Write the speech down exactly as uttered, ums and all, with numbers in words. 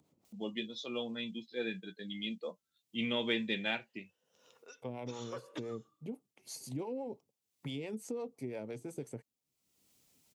volviendo solo una industria de entretenimiento y no venden arte. Claro, este, yo, yo pienso que a veces exageran